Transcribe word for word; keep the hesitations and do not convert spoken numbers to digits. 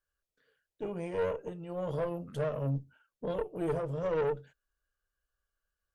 to hear in your hometown what we have heard